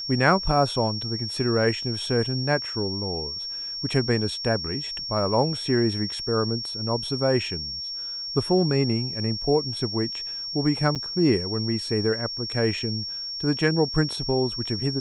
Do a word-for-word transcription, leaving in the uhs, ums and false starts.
We now pass on to the consideration of certain natural laws, which have been established by a long series of experiments and observations, the full meaning and importance of which will become clear when we see their application to the general principles which have hitherto